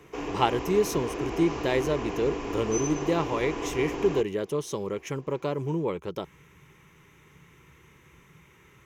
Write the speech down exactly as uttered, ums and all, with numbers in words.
भारतीय संस्कृतीक दायजा भितर धनुर्विद्या हो एक श्रेश्ठ दर्ज्याचो संरक्षण प्रकार म्हूण वळखतात.